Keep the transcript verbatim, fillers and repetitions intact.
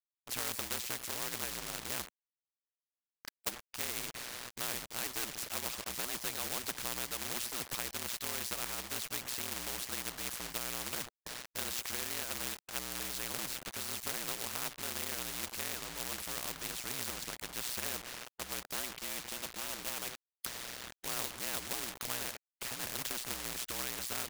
tourism district for organizing that, yeah. Okay, now, I did, if anything, I want to comment that most of the piping stories that I have this week seem mostly to be from down under, in Australia and, and New Zealand, because there's very little happening here in the U K at the moment for obvious reasons, like I just said, about thank you to the pandemic. Well, yeah, one quite a kind of interesting news story is that